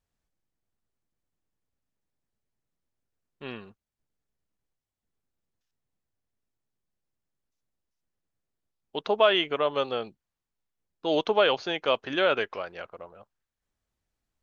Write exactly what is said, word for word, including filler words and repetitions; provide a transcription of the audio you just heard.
음, 오토바이 그러면은 또 오토바이 없으니까 빌려야 될 거 아니야, 그러면.